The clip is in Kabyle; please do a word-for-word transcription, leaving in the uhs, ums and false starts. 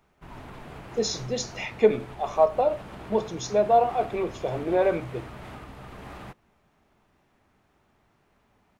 Taseddast teḥkem, axaṭer ma ur tettmeslayeḍ ara akken ur tfehhmen ara medden.